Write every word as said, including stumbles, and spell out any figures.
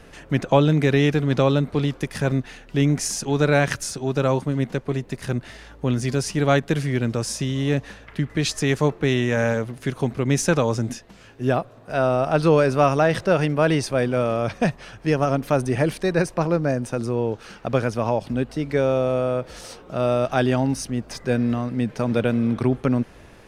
mit allen geredet, mit allen Politikern, links oder rechts oder auch mit, mit den Politikern. Wollen Sie das hier weiterführen, dass Sie typisch C V P äh, für Kompromisse da sind? Ja, äh, also es war leichter im Wallis, weil äh, wir waren fast die Hälfte des Parlaments. Also, aber es war auch nötig, äh, äh, Allianz mit den mit anderen Gruppen. Und